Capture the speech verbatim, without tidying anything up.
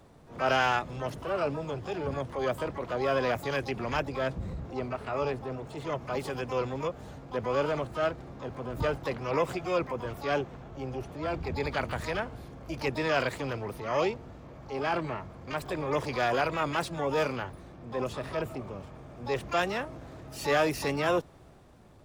para mostrar al mundo entero, y lo hemos podido hacer porque había delegaciones diplomáticas y embajadores de muchísimos países de todo el mundo, de poder demostrar el potencial tecnológico, el potencial industrial que tiene Cartagena y que tiene la región de Murcia. Hoy, el arma más tecnológica, el arma más moderna de los ejércitos de España se ha diseñado